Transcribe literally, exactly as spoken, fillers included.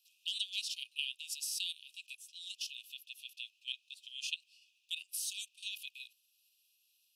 On the racetrack now, these are so, I think it's literally fifty fifty weight distribution, but it's so perfect.